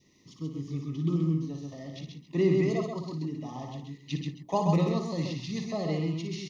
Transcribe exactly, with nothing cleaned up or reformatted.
cinquenta e cinco de dois mil e dezessete, prever a possibilidade de cobranças diferentes